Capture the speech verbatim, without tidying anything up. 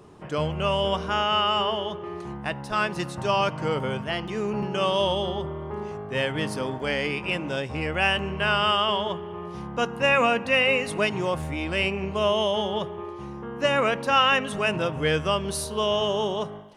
Don't know how, at times it's darker than you know. There is a way in the here and now, but there are days when you're feeling low. There are times when the rhythm's slow.